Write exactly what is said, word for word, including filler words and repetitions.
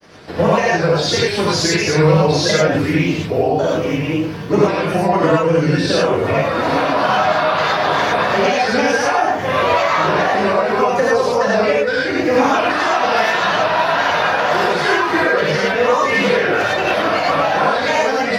Well, guys, I'm six foot six and almost seven feet tall. Look like a farmer up in Minnesota, right? You guys Minnesota? You know, you want to tell us what the hell you're doing? Come on.